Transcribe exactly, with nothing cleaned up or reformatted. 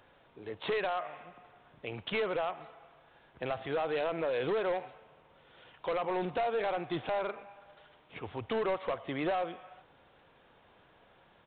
lechera, en quiebra, en la ciudad de Aranda de Duero, con la voluntad de garantizar su futuro, su actividad